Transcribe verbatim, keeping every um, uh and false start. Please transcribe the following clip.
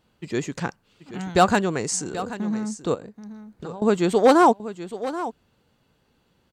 拒绝去看，嗯、不要看就没事了，不要看就没事。对，嗯、然后会觉得说，我那我会觉得说，我那我